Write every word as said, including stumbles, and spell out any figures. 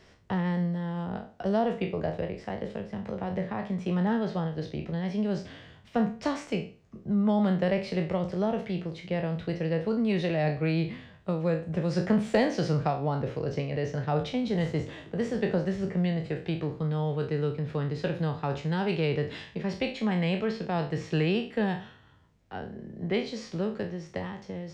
And uh, a lot of people got very excited, for example, about the hacking team. And I was one of those people. And I think it was a fantastic moment that actually brought a lot of people together on Twitter that wouldn't usually agree with. There was a consensus on how wonderful a thing it is and how changing it is. But this is because this is a community of people who know what they're looking for and they sort of know how to navigate it. If I speak to my neighbors about this leak, uh, uh, they just look at this data as